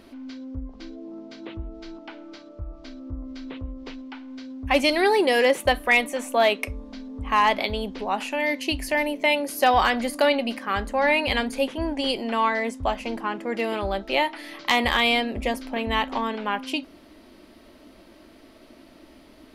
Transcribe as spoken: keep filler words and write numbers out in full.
I didn't really notice that Frances like had any blush on her cheeks or anything, so I'm just going to be contouring, and I'm taking the NARS Blush and Contour Duo in Olympia, and I am just putting that on my cheek.